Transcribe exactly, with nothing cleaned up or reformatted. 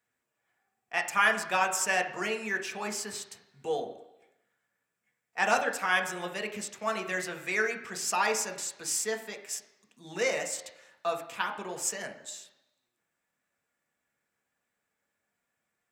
At times, God said, bring your choicest bull. At other times, in Leviticus twenty, there's a very precise and specific list of capital sins.